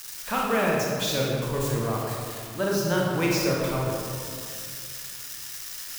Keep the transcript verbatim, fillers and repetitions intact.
Comrades, shouted Courfeyrac, let us not waste our powder.